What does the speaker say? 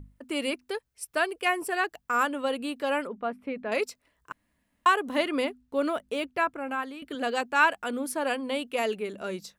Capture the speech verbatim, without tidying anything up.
अतिरिक्त, स्तन कैंसरक आन वर्गीकरण उपस्थित अछि आ परिवार भरिमे कोनो एकटा प्रणालीक लगातार अनुसरण नहि कयल गेल अछि।